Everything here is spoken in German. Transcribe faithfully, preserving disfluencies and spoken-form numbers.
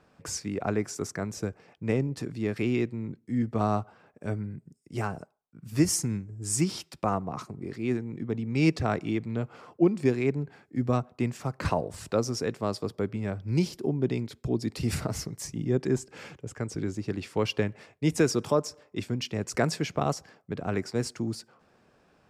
wie Alex das Ganze nennt. Wir reden über ähm, ja, Wissen sichtbar machen. Wir reden über die Metaebene und wir reden über den Verkauf. Das ist etwas, was bei mir nicht unbedingt positiv assoziiert ist. Das kannst du dir sicherlich vorstellen. Nichtsdestotrotz, ich wünsche dir jetzt ganz viel Spaß mit Alex Westhus.